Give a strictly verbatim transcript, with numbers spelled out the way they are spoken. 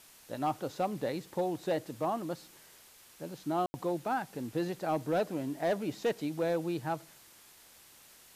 Then after some days, Paul said to Barnabas, "Let us now go back and visit our brethren in every city where we have